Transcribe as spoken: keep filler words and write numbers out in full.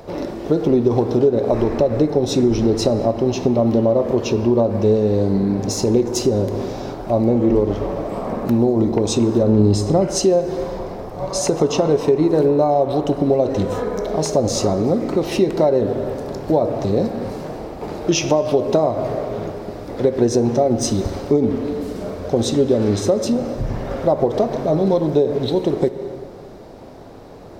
Proiectului de hotărâre adoptat de Consiliul Județean atunci când am demarat procedura de selecție a membrilor noului Consiliu de Administrație, se făcea referire la votul cumulativ. Asta înseamnă că fiecare U A T își va vota reprezentanții în Consiliul de Administrație raportat la numărul de voturi pe